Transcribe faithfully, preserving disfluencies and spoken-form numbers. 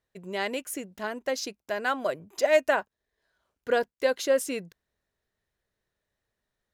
वैज्ञानीक सिध्दांत शिकतना मज्जा येता. प्रत्यक्ष सिद्ध